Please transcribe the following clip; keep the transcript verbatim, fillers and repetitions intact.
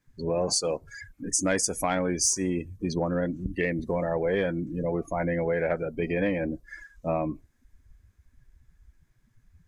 as well. So it's nice to finally see these one-run games going our way, and you know we're finding a way to have that big inning. And um,